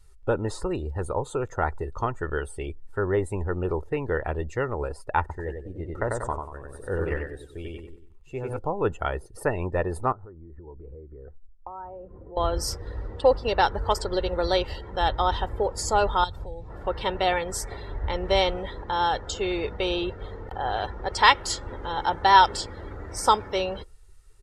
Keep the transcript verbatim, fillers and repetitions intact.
But Miss Lee has also attracted controversy for raising her middle finger at a journalist after a heated press conference earlier this week. She has apologized, saying that is not her usual behavior. I was talking about the cost of living relief that I have fought so hard for, for Canberrans, and then uh, to be uh, attacked uh, about something.